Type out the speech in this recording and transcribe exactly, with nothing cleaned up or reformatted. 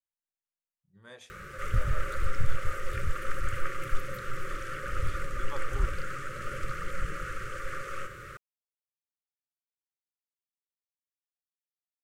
ماشي. ليفربول.